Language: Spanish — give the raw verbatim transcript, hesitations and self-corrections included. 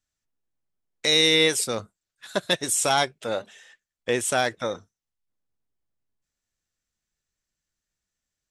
Eso, exacto, exacto.